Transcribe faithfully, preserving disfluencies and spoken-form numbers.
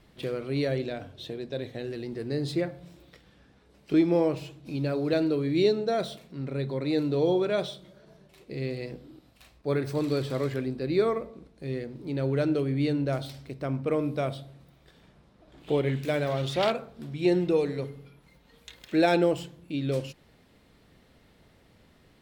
Echeverría y la secretaria general de la Intendencia. Estuvimos inaugurando viviendas, recorriendo obras eh, por el Fondo de Desarrollo del Interior, eh, inaugurando viviendas que están prontas por el Plan Avanzar, viendo los planos y los